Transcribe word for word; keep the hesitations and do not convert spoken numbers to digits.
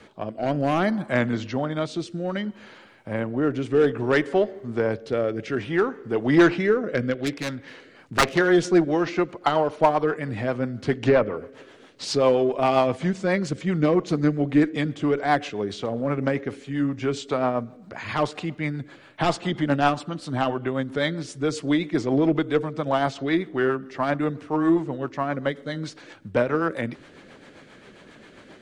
um, online and is joining us this morning. And we're just very grateful that uh, that you're here, that we are here, and that we can vicariously worship our Father in heaven together. So uh, a few things, a few notes, and then we'll get into it actually. So I wanted to make a few just uh, housekeeping housekeeping announcements and how we're doing things. This week is a little bit different than last week. We're trying to improve, and we're trying to make things better. And